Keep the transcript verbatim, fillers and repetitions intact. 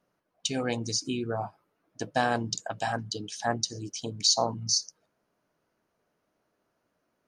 During this era, the band abandoned fantasy-themed songs.